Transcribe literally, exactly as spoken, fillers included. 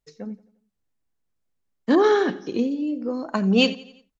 Esse filme. Ah, Igor, amigo.